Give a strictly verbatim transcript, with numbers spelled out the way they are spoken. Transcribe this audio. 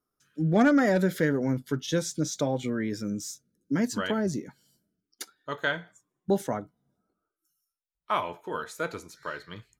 one of my other favorite ones, for just nostalgia reasons, might surprise right. you. Okay. Bullfrog. Oh, of course. That doesn't surprise me.